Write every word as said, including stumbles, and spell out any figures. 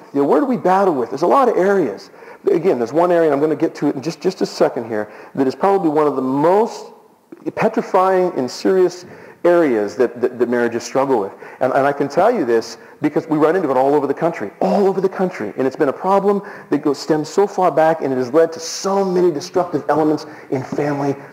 You know, where do we battle with? There's a lot of areas. Again, there's one area, and I'm going to get to it in just, just a second here, that is probably one of the most petrifying and serious areas that, that, that marriages struggle with. And, and I can tell you this because we run into it all over the country, all over the country. And it's been a problem that goes, stems so far back, and it has led to so many destructive elements in family